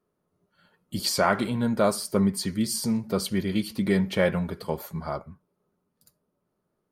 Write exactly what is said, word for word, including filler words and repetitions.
Ich sage Ihnen das, damit Sie wissen, dass wir die richtige Entscheidung getroffen haben.